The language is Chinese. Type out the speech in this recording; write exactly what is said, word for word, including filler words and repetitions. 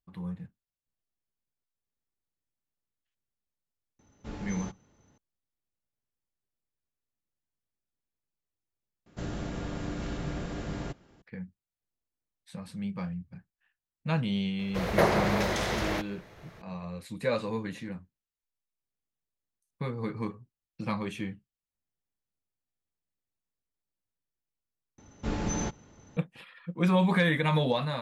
多一点，没有吗？OK，是啊，是明白明白。那你平常是呃暑假的时候会回去了？会会会，时常回去。为什么不可以跟他们玩呢？